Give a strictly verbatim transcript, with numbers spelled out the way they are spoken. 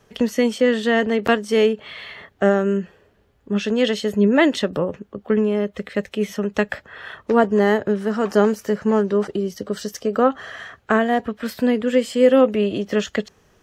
W takim sensie, że najbardziej, um, może nie, że się z nim męczę, bo ogólnie te kwiatki są tak ładne, wychodzą z tych moldów i z tego wszystkiego, ale po prostu najdłużej się je robi i troszkę